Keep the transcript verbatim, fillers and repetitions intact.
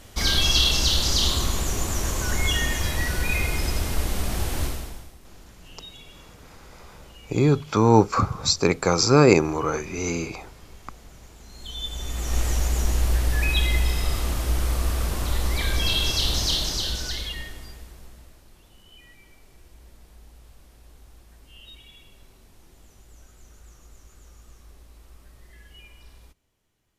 ютуб стрекоза и муравей.